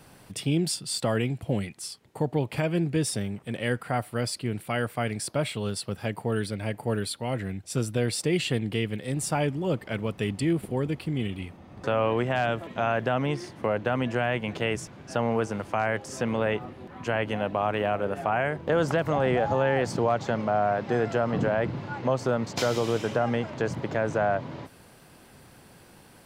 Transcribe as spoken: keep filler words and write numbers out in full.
Team's starting points. Corporal Kevin Bissing, an aircraft rescue and firefighting specialist with headquarters and headquarters squadron, says their station gave an inside look at what they do for the community. So we have uh, dummies for a dummy drag in case someone was in a fire to simulate dragging a body out of the fire. It was definitely hilarious to watch them uh, do the dummy drag. Most of them struggled with the dummy just because uh,